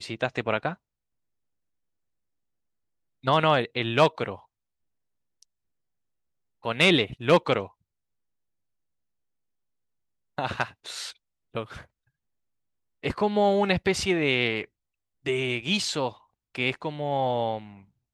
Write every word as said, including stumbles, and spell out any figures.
¿Visitaste por acá? No, no, el, el locro. Con L, locro. Lo- Es como una especie de, de guiso que es como